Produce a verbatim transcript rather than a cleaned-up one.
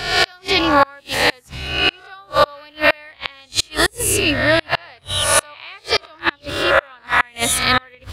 filmed anymore because we don't go anywhere and she listens to me really good. So I actually don't have to keep her on the harness in order to